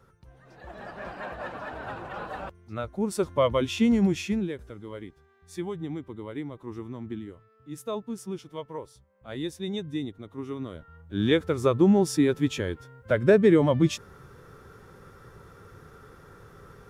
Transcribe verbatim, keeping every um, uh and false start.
На курсах по обольщению мужчин лектор говорит: сегодня мы поговорим о кружевном белье. Из толпы слышит вопрос: а если нет денег на кружевное? Лектор задумался и отвечает: тогда берем обычное.